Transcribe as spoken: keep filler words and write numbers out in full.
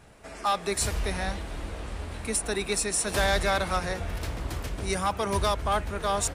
आप देख सकते हैं किस तरीके से सजाया जा रहा है। यहाँ पर होगा पाठ प्रकाश।